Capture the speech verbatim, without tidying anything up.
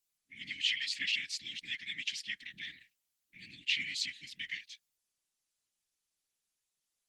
Мы не учились решать сложные экономические проблемы. Мы научились их избегать.